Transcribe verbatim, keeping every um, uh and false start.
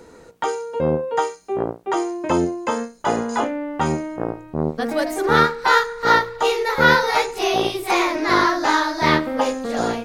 Let's put some ha ha ha in the holidays and la la laugh with joy.